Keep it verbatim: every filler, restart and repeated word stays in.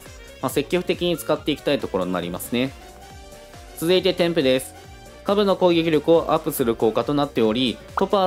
まあ、積極的に使っていきたいところになりますね。続いて添付です。下部の攻撃力をアップする効果となっており、トパー